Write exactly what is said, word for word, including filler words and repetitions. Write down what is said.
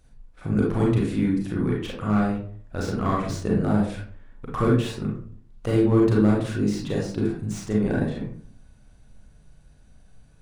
from the point of view through which I, as an artist in life, approached them, they were delightfully suggestive and stimulating.